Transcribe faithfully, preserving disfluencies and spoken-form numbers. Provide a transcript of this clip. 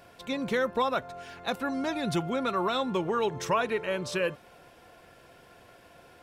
skincare product after millions of women around the world tried it and said,